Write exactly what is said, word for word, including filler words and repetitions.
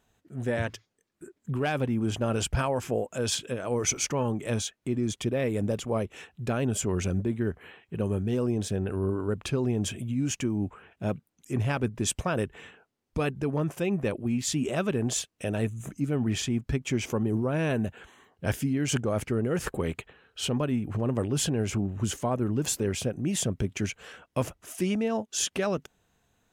that gravity was not as powerful as or as strong as it is today, and that's why dinosaurs and bigger, you know, mammalians and reptilians used to uh, inhabit this planet. But the one thing that we see evidence, and I've even received pictures from Iran a few years ago after an earthquake. Somebody, one of our listeners who, whose father lives there, sent me some pictures of female skeletons